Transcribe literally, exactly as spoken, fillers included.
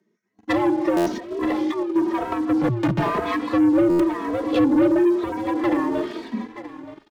Raptors stanno fermando sotterranea con due navi e due barchine laterali.